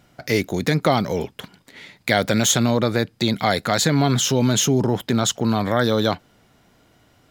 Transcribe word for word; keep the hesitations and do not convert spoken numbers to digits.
Ei kuitenkaan oltu. Käytännössä noudatettiin aikaisemman Suomen suurruhtinaskunnan rajoja